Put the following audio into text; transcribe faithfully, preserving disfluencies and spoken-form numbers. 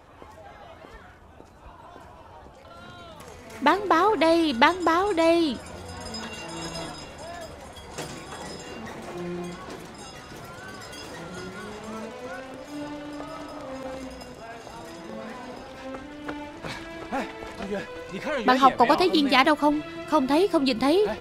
Bán báo đây, bán báo đây. Bạn học còn có thấy Viên Giả đâu không? Không thấy, không nhìn thấy.